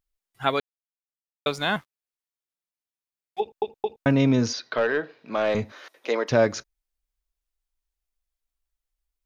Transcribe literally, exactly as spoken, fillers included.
How about those now? My name is Carter. My gamer tag's